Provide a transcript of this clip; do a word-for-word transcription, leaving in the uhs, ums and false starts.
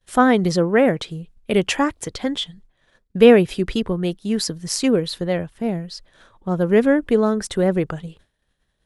Find is a rarity. It attracts attention. Very few people make use of the sewers for their affairs, while the river belongs to everybody.